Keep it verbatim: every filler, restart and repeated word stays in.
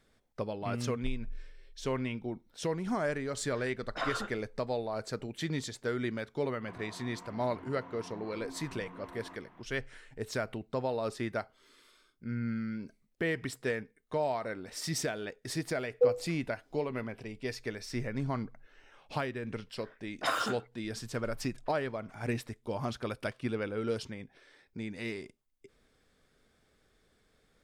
tavallaan, mm. että se on niin, se on, niin kuin, se on ihan eri asia leikata keskelle tavallaan, että sä tuut sinisestä yli, meet kolme metriä sinistä maal hyökkäysalueelle, sit leikkaat keskelle, kun se, että sä tuut tavallaan siitä mm, P-pisteen kaarelle sisälle, sit sä leikkaat siitä kolme metriä keskelle siihen ihan high-end slottiin, ja sit sä vedät siitä aivan ristikkoa hanskalle tai kilvelle ylös, niin, niin ei,